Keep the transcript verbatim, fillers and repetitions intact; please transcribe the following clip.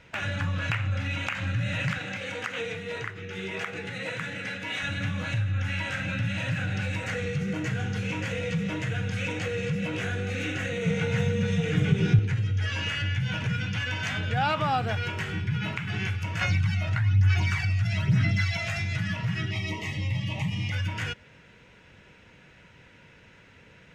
क्या बात है।